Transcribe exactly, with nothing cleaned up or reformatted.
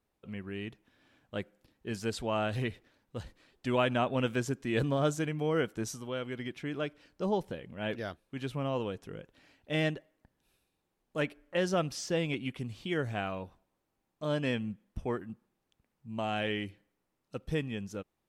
let me read. Like, is this why, do I not want to visit the in-laws anymore if this is the way I'm going to get treated? Like, the whole thing, right? Yeah. We just went all the way through it. And, like, as I'm saying it, you can hear how unimportant my opinions of